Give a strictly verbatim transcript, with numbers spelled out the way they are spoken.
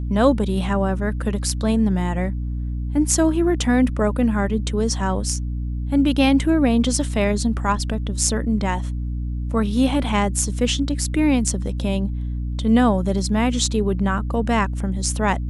Nobody, however, could explain the matter, and so he returned broken-hearted to his house, and began to arrange his affairs in prospect of certain death, for he had had sufficient experience of the king to know that his majesty would not go back from his threat.